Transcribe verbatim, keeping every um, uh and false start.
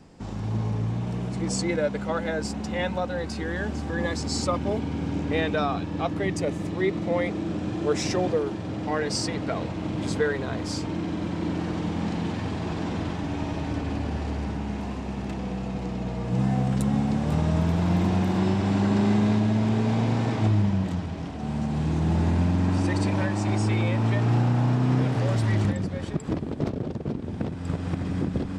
As you can see that the car has tan leather interior. It's very nice and supple, and uh, upgrade to a three-point or shoulder harness seat belt, which is very nice. sixteen hundred c c engine with a four-speed transmission.